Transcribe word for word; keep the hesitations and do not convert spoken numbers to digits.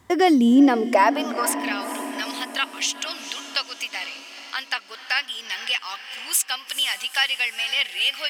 ಕೊಡಗಲ್ಲಿ ನಮ್ಮ ಕ್ಯಾಬಿನ್ಗೋಸ್ಕರ ಅವರು ನಮ್ಮ ಹತ್ರ ಅಷ್ಟೊಂದು ದುಡ್ಡು ತಗೋತಿದ್ದಾರೆ ಅಂತ ಗೊತ್ತಾಗಿ ನನಗೆ ಆ ಕ್ರೂಸ್ ಕಂಪನಿ ಅಧಿಕಾರಿಗಳ ಮೇಲೆ ರೇಗ್ ಹೋಯ್ತು.